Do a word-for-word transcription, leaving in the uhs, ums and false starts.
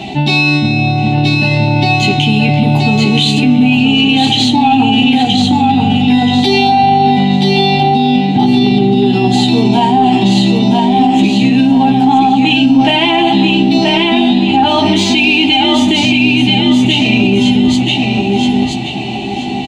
To keep you close to me, I just wanna leave, I just wanna leave. Nothing else will last, will last. For you are coming back, back. Help me see this day, this day, Jesus, Jesus.